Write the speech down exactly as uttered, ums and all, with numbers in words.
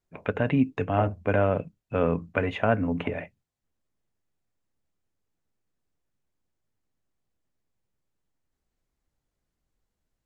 पता नहीं, दिमाग बड़ा अ, परेशान हो गया है।